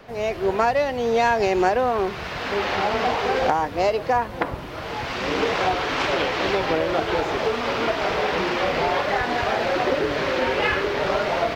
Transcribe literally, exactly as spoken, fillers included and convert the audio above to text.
Nge kemarin ni ya nge maru. Ah, Amerika.